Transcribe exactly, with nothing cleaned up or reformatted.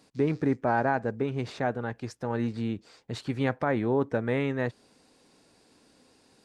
bem preparada, bem recheada na questão ali de, acho que vinha paiô também, né?